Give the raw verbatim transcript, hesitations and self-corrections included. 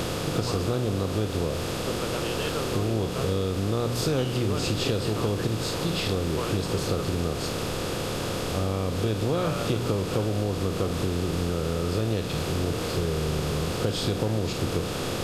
с сознанием на бэ два. Вот. На цэ один сейчас около тридцати человек вместо ста тринадцати. А бэ два, тех, кого можно как бы занять вот, в качестве помощников,